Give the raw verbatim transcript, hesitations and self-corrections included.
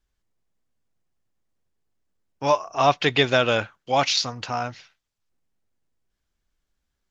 Well, I'll have to give that a watch sometime.